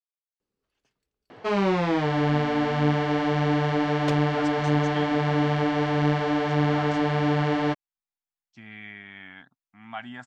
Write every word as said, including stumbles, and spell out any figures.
que María